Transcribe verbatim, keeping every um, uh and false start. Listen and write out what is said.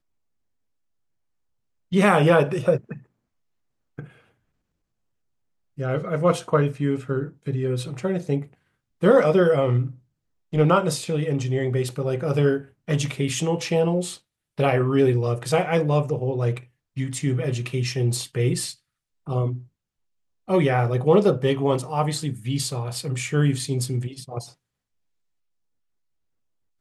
Yeah, yeah, yeah. Yeah, I've I've watched quite a few of her videos. I'm trying to think. There are other um, you know, not necessarily engineering based, but like other educational channels that I really love because I, I love the whole like YouTube education space. Um, oh yeah, like one of the big ones, obviously Vsauce. I'm sure you've seen some Vsauce.